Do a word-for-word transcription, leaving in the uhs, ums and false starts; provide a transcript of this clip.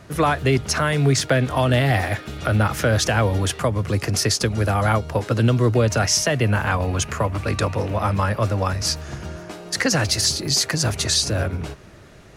Like the time we spent on air and that first hour was probably consistent with our output, but the number of words I said in that hour was probably double what I might otherwise. It's because I just, it's because I've just um,